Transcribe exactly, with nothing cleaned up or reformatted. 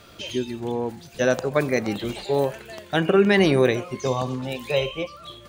क्योंकि वो ज़्यादा तूफान गई थी तो उसको कंट्रोल में नहीं हो रही थी, तो हमने गए थे